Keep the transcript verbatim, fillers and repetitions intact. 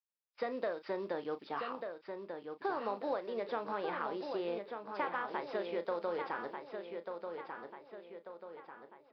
真的真的有比较好，真的真的有比较好。荷尔蒙不稳定的状况也好一些，下巴反射区的痘痘也长得反射区的痘痘也长得反射区的痘痘也长得反射。